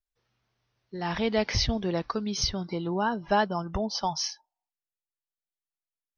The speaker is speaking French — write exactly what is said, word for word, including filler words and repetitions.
La rédaction de la commission des lois va dans le bon sens.